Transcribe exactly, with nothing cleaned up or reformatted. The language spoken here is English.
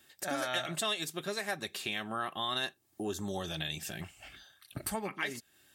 Uh, I'm telling you, it's because I had the camera on it was more than anything. Probably. I,